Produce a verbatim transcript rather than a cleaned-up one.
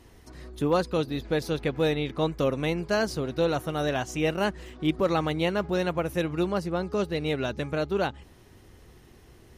Chubascos dispersos que pueden ir con tormentas, sobre todo en la zona de la sierra, y por la mañana pueden aparecer brumas y bancos de niebla. Temperatura